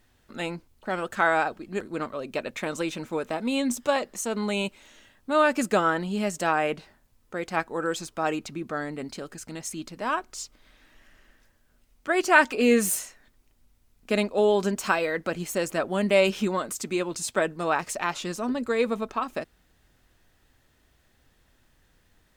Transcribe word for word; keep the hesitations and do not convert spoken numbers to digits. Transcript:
Kramamakara, we, we don't really get a translation for what that means, but suddenly Moak is gone. He has died. Braytak orders his body to be burned, and Teal'c is going to see to that. Braytak is getting old and tired, but he says that one day he wants to be able to spread Moak's ashes on the grave of Apophis.